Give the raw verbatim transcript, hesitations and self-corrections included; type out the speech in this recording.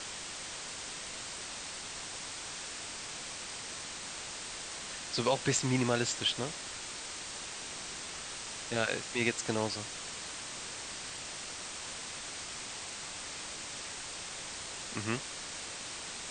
So auch ein bisschen minimalistisch, ne? Ja, äh, mir geht's genauso. Mhm.